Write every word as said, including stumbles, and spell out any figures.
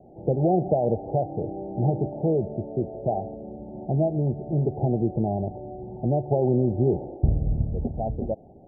that won't bow to pressure and has the courage to speak facts. And that means independent economics. And that's why we need you.